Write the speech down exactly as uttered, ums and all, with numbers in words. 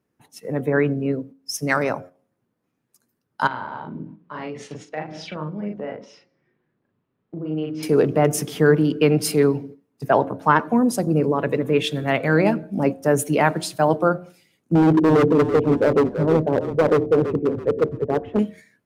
in a very new scenario. Um, I suspect strongly that we need to embed security into developer platforms. Like we need a lot of innovation in that area. Like, does the average developer need to make decisions every time about whether things should be encrypted in production?